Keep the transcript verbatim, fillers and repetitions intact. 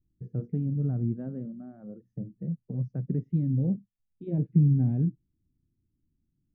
Estás leyendo la vida de una adolescente, cómo está creciendo y al final